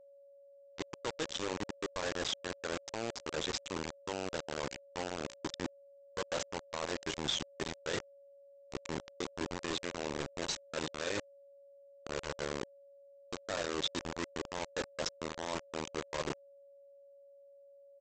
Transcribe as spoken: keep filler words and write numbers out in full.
En fait, ils ont mis des corrélations intéressantes sur la gestion du temps, la valeur du temps, et c'est une fois sans parler que je me suis délivré. C'est une fois que les yeux vont me bien se livrer. Euh, c'est ça, et aussi du développement, en fait, personnellement, comme je veux parler.